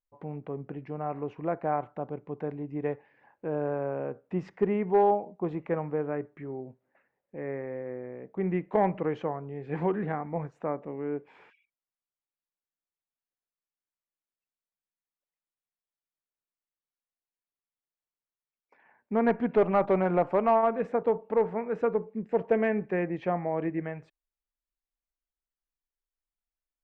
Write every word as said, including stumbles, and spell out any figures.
appunto imprigionarlo sulla carta per potergli dire eh, ti scrivo così che non verrai più. Eh, quindi contro i sogni, se vogliamo, è stato... eh, Non è più tornato nella... fa- No, è stato, profo- è stato fortemente, diciamo, ridimensionato.